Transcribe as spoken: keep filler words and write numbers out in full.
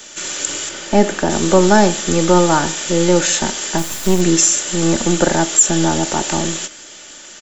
Эдгар, была не была, Леша, отъебись, мне убраться надо потом.